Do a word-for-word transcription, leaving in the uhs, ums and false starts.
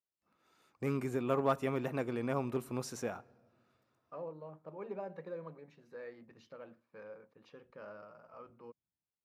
ننجز الاربع ايام اللي احنا جليناهم دول في نص ساعه. اه والله. طب قول لي بقى انت كده يومك بيمشي ازاي؟ بتشتغل في في الشركه او الدور؟